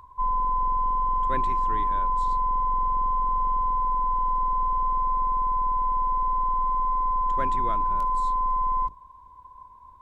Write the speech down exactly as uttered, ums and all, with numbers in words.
twenty-three hertz. twenty-one hertz.